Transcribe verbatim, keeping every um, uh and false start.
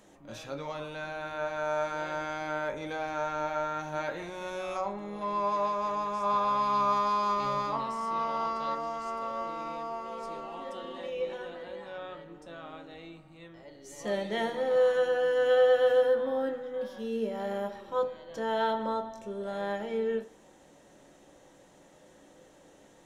أشهد أن لا إله إلا الله صراط المستقيم صراط الذين أنعمت عليهم سلام هي حتى مطلع الفجر.